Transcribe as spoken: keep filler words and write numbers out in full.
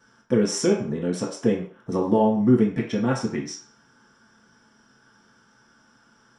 There is certainly no such thing as a long moving picture masterpiece.